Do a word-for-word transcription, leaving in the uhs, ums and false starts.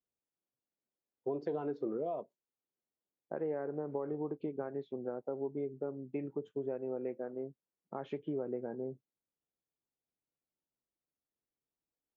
कौन से गाने सुन रहे हो आप? अरे यार मैं बॉलीवुड के गाने सुन रहा था, वो भी एकदम दिल को छू जाने वाले गाने, आशिकी वाले गाने।